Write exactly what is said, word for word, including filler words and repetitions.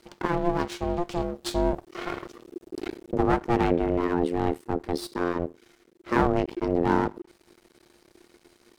I will actually look into the work that I do now is really focused on how we can develop